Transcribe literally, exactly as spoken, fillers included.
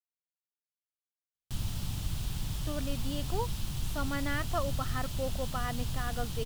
तँले दिएको समानार्थ उपहार पोको पार्ने कागज